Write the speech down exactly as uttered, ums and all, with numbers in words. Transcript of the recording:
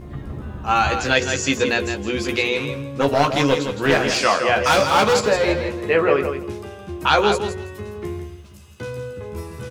Uh, it's nice to see the Nets lose a game. Milwaukee looks really yes, sharp. Yes. I, I will say, they really, I will.